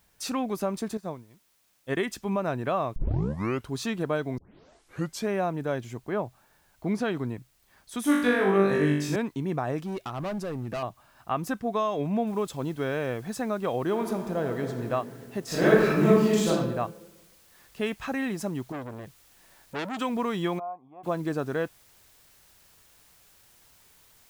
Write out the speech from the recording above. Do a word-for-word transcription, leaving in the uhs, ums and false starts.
칠오구삼 칠칠사오님 엘에이치뿐만 아니라 도시개발공사 교체해야 합니다 해주셨고요. 공사일구님 수술대에 오른 엘에이치는 이미 말기 암 환자입니다. 암세포가 온몸으로 전이돼 회생하기 어려운 상태라 여겨집니다. 해체를 강력히 주장합니다. 케이 팔일이삼육구오님 내부 정보를 이용한 이해관계자들의